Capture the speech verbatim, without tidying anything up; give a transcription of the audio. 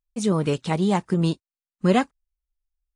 上でキャリア組、村